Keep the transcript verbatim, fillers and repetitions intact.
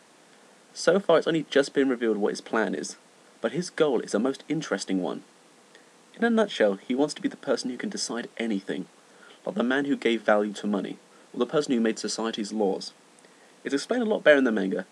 So far it's only just been revealed what his plan is, but his goal is a most interesting one. In a nutshell, he wants to be the person who can decide anything, like the man who gave value to money, or the person who made society's laws. It's explained a lot better in the manga,